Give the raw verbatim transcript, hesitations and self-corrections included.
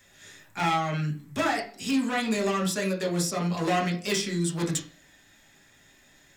Um, but he rang the alarm saying that there was some alarming issues with the